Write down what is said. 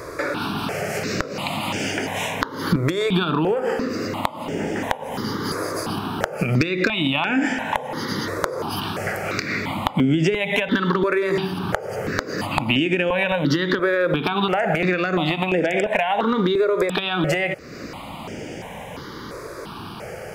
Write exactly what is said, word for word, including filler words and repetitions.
ಬೀಗರು ಬೇಕಯ್ಯ ವಿಜಯಕ್ಕೆ ಅಂತ ನೆನ್ಬಿಟ್ಕೋರಿ. ಬೀಗರು ಯಾವಾಗೆಲ್ಲ ವಿಜಯಕ್ಕೆ ಬೇಕಾಗುದಿಲ್ಲ, ಬೀಗರು ಎಲ್ಲಾರು ವಿಜಯದಿಂದ ಇರಂಗಿಲ್ಲ, ಆದ್ರೂ ಬೀಗರು ಬೇಕಯ್ಯ ವಿಜಯ